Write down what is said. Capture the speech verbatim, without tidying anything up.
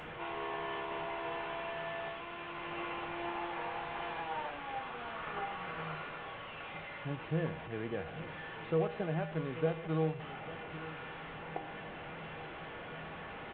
Okay, here we go. So what's going to happen is that little